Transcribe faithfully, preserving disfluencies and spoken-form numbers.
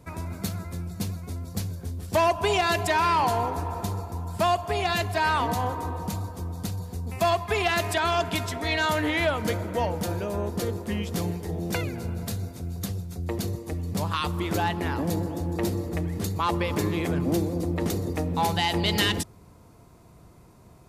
For be a dog, for be a dog, for be a dog, get your in on here, make you walk a little bit, please don't go. Know how I feel right now. My baby living on that midnight.